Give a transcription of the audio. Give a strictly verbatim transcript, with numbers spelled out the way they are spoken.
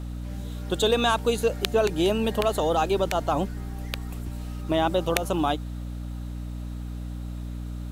तो चलिए मैं आपको इस इस वाले गेम में थोड़ा सा और आगे बताता हूँ। मैं यहाँ पे थोड़ा सा माइक